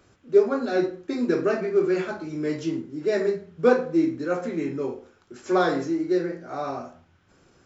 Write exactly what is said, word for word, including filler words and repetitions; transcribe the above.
The one I think the blind people very hard to imagine. You get what I mean? Bird, they roughly they know. Fly, you see, you get what I mean? Ah.